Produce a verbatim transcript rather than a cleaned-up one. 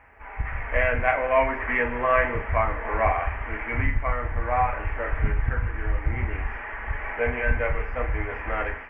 And that will always be in line with parampara. If you leave parampara and start to interpret your own meanings, then you end up with something that's not